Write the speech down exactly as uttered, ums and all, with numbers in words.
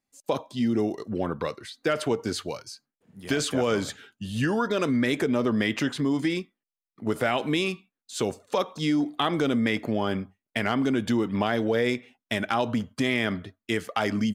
fuck you to Warner Brothers. That's what this was. Yeah, this definitely. was, you were going to make another Matrix movie without me. So fuck you. I'm going to make one and I'm going to do it my way. And I'll be damned if I leave